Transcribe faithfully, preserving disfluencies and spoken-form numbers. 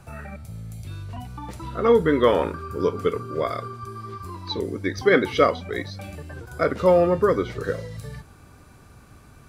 I know we've been gone a little bit of a while, so with the expanded shop space, I had to call on my brothers for help.